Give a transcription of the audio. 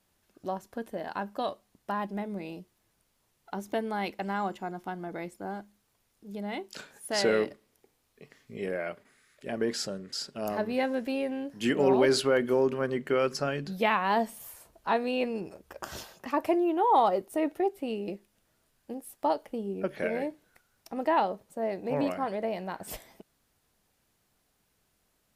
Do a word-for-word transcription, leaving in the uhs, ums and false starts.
last put it. I've got bad memory. I'll spend like an hour trying to find my bracelet, you know? So, so yeah, yeah, makes sense. Um, have you ever been... Do you robbed? always wear gold when you go outside? Yes. I mean, how can you not? It's so pretty and sparkly. Okay. You know? I'm a girl, so maybe All you right. can't relate in that sense.